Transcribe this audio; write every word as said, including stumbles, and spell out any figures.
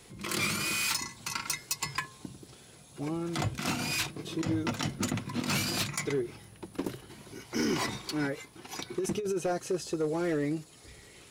One, two, three. Alright, this gives us access to the wiring